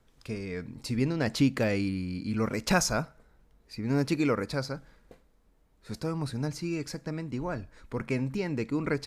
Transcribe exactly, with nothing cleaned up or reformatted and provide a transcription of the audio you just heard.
que si viene una chica y, y lo rechaza, si viene una chica y lo rechaza, su estado emocional sigue exactamente igual, porque entiende que un rechazo